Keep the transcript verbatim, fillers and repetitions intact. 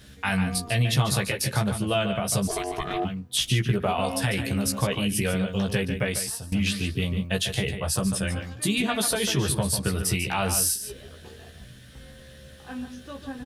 And any chance I get to kind of learn about something I'm stupid about, I'll take, and that's quite easy on, on a daily basis. I'm usually being educated by something. Do you have a social responsibility as... I'm still trying to